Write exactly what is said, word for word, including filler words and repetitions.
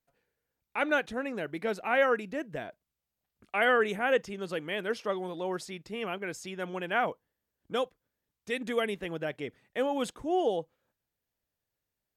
I'm not turning there because I already did that. I already had a team that's like, man, they're struggling with a lower seed team. I'm going to see them win it out. Nope. Didn't do anything with that game. And what was cool,